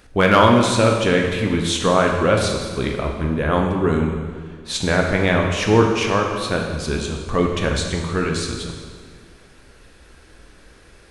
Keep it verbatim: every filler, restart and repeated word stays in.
When on the subject, he would stride restlessly up and down the room, snapping out short, sharp sentences of protest and criticism.